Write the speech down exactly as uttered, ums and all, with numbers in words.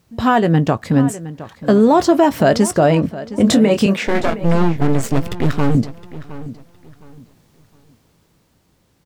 Parliament documents. A lot of effort is going into making sure that no one is left behind.